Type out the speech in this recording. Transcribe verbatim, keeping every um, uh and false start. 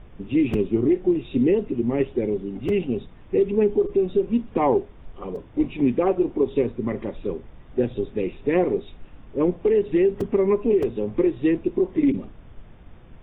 indígenas e o reconhecimento de mais terras indígenas é de uma importância vital. A continuidade do processo de marcação dessas dez terras é um presente para a natureza, é um presente para o clima.